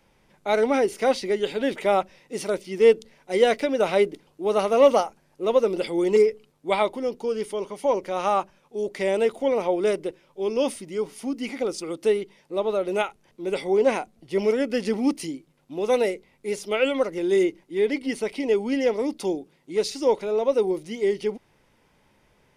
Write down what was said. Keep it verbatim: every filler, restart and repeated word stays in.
arrimaha iskaashiga iyo xiriirka istaraatiijiyadeed ayaa ka mid ahayd wadahadallada labada madaxweyne waxaa kulankoodii foolka-foolka ahaa uu keenay kulan howleed oo loo fidiyo fuudii ka kala socotay labada dhinac madaxweynaha jamhuuriyadda Jabuuti mudane Ismaaciil Umar Gelle iyo dhigiisa Kenya William Ruto iyo sidoo kale labada wafdi ee Jabuuti